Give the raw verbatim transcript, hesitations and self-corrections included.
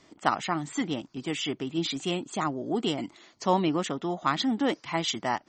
早上四点，也就是北京时间下午五点，从美国首都华盛顿开始的